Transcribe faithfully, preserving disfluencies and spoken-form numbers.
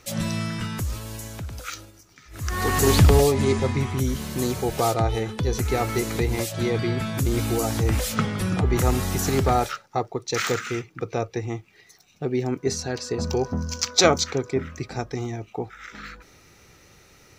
तो दोस्तों ये अभी भी नहीं हो पा रहा है, जैसे कि आप देख रहे हैं कि अभी नहीं हुआ है। अभी हम तीसरी बार आपको चेक करके बताते हैं। अभी हम इस साइड से इसको चार्ज करके दिखाते हैं आपको।